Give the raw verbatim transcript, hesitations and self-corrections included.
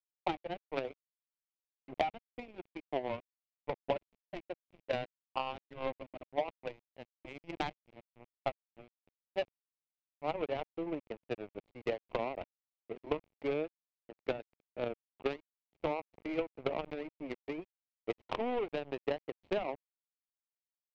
financially. You haven't seen this before, but what do you think of the debt on your aluminum walkways and maybe an idea to customers? I would absolutely consider the T D E C product. It looks good. It's got a great soft feel to the underneath of your feet. It's cooler than the deck itself.